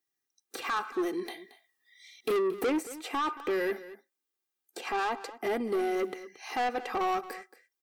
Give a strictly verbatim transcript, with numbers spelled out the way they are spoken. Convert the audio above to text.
Kathleen. In this chapter, Kat and Ned have a talk